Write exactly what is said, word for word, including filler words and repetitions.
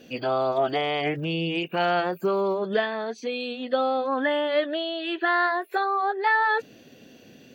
ドレミファソラシドレミファソラ